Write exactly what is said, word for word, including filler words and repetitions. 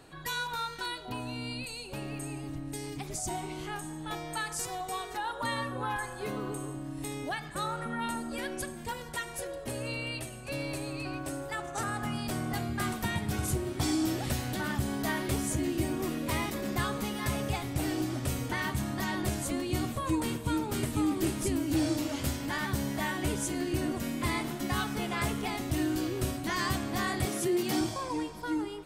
Now on my knees and say half my back, so wonder where were you when on the road you took come back to me. Now following the my value to you, my value to you, and nothing I can do. My value to you, for we, for we, for we to you. My value to you, and nothing I can do. My value to you, for we, for we.